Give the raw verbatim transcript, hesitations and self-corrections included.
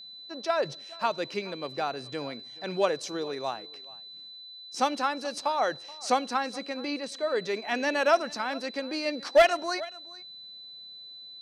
to judge how the kingdom of God is doing and what it's really like. Sometimes it's hard. Sometimes it can be discouraging. And then at other times it can be incredibly